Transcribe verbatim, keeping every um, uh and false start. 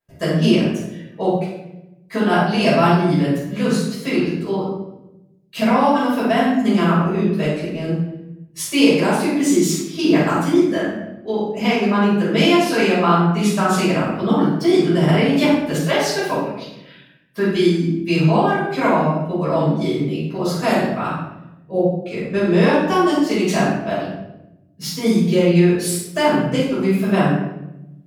och kunna leva livet lustfyllt. Och kraven och förväntningarna på utvecklingen stegras ju precis hela tiden. Och hänger man inte med så är man distanserad på nolltid. Och det här är en jättestress för folk. För vi, vi har krav på vår omgivning, på oss själva. Och bemötandet till exempel stiger ju ständigt och vi förväntar